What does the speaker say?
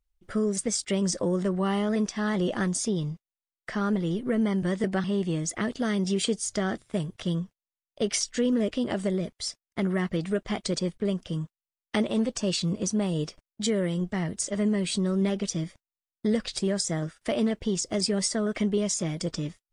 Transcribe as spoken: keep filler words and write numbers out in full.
pulls the strings all the while entirely unseen. Calmly remember the behaviors outlined. You should start thinking. Extreme licking of the lips, and rapid repetitive blinking. An invitation is made, during bouts of emotional negative. Look to yourself for inner peace, as your soul can be a sedative.